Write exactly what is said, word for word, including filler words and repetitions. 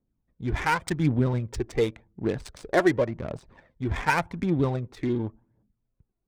You have to be willing to take risks. Everybody does. You have to be willing to